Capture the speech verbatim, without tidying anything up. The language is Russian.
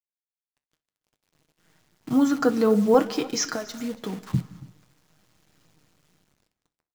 музыка для уборки искать в ютуб